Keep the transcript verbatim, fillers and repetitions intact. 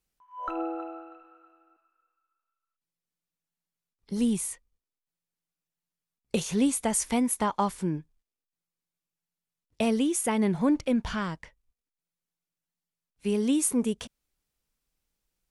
Ließ. Ich ließ das Fenster offen. Er ließ seinen Hund im Park. Wir ließen die Kinder